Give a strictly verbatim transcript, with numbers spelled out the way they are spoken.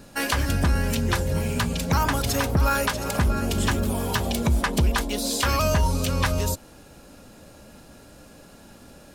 I'ma take flight. With your soul.